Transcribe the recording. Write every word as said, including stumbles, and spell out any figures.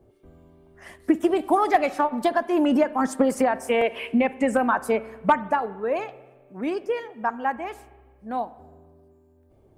পৃথিবীর কোন জায়গায় সব জায়গাতেই মিডিয়া কনস্পিরেসি আছে, নেপটিজম আছে, but the way we tell Bangladesh, no.